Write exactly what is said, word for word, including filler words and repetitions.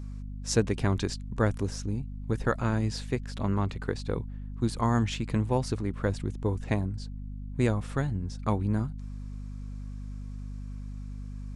said the Countess breathlessly, with her eyes fixed on Monte Cristo, whose arm she convulsively pressed with both hands. "We are friends, are we not?"